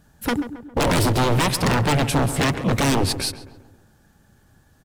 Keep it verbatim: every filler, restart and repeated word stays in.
Ja, altså de er vækster og begge to flot organisk.